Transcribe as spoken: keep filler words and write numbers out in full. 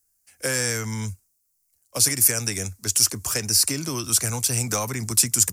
Øhm, og så kan de fjerne det igen. Hvis du skal printe skilte ud, du skal have nogen til at hænge det op i din butik, du skal